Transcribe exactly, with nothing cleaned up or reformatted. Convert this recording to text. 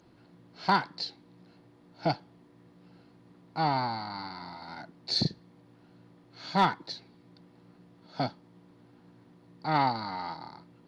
hot, h, ot, hot, h, ah.